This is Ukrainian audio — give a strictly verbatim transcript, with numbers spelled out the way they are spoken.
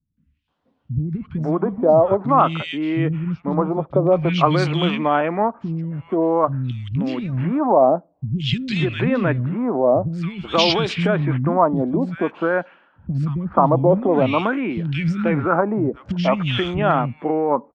буде ця ознака. І ми можемо сказати, але ж ми знаємо, що ну, діва, єдина діва за увесь час існування людства – це саме благословенна Марія. Та й взагалі вчення про